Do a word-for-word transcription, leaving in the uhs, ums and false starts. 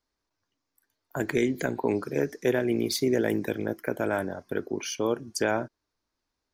Aquell tan concret era l'inici de la Internet catalana, precursor ja